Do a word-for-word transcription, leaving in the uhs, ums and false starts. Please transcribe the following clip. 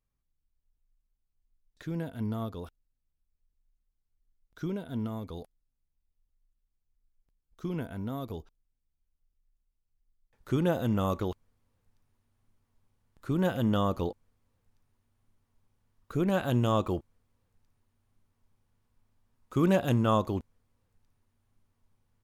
Cúna an nágal. Cúna an nágal. Cúna an nágal. Cúna an nágal. Cúna an nágal. Cúna an nágal. Cúna an nágal.